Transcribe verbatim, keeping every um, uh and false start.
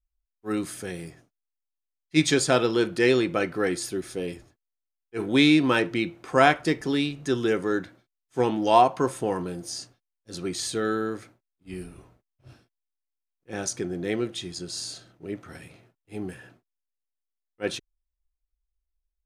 through faith. Teach us how to live daily by grace through faith, that we might be practically delivered from law performance as we serve you. Ask in the name of Jesus, we pray. Amen.